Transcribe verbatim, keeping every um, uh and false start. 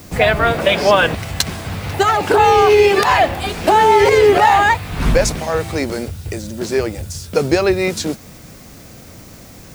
Camera, take one. So Cleveland! Cleveland! The best part of Cleveland is resilience. The ability to